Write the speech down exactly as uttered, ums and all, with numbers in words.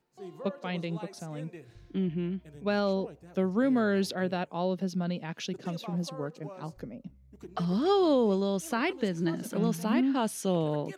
book binding, book selling. Mm-hmm. Well, the rumors are that all of his money actually comes from his work in alchemy. Oh, a little side business, a little side hustle.